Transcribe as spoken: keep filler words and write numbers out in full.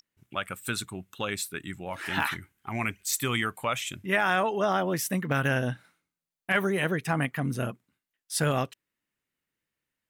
like a physical place that you've walked into. I want to steal your question. Yeah, I, well, I always think about uh, every every time it comes up. So I'll